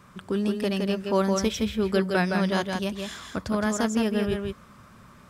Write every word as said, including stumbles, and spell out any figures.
बिल्कुल नहीं करेंगे, फ़ौरन से शुगर बर्न हो जाती है। और थोड़ा सा भी अगर